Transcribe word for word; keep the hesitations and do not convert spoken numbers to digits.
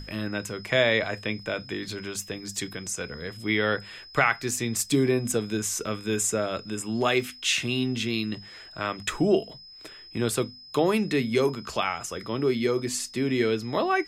and that's okay. I think that these are just things to consider. If we are practicing students of this of this uh, this life-changing um, tool, you know, so going to yoga class, like going to a yoga studio, is more like